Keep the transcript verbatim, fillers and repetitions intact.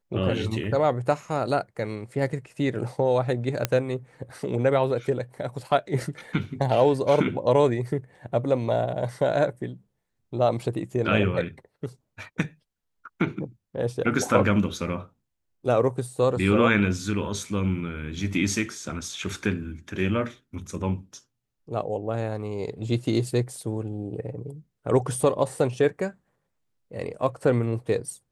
اه، وكان جي تي ايه. المجتمع بتاعها لا، كان فيها حاجات كتير اللي هو واحد جه قتلني والنبي عاوز اقتلك اخد حقي. عاوز ارض اراضي قبل ما اقفل. لا مش هتقتلني انا ايوه، ايوه. معاك. ماشي. روك ستار جامده بصراحه. لا روك ستار بيقولوا الصراحه. هينزلوا اصلا جي تي اي ستة، انا شفت التريلر اتصدمت. لا والله يعني جي تي اي ستة وال يعني روك ستار اصلا شركه يعني اكتر من ممتاز.